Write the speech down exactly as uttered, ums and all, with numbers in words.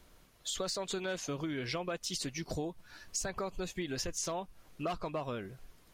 soixante-neuf rue Jean-Baptiste Ducrot, cinquante-neuf mille sept cents Marcq-en-Barœul